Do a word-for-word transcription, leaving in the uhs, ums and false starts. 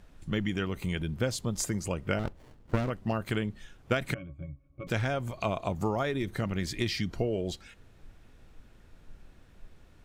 Maybe they're looking at investments, things like that, product marketing, that kind of thing. But to have a, a variety of companies issue polls